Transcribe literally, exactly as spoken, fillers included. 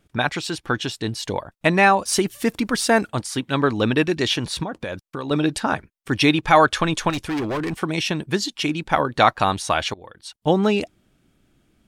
mattresses purchased in-store. And now, save fifty percent on Sleep Number limited edition smart beds for a limited time. For J D Power twenty twenty-three award information, visit j d power dot com slash awards. Only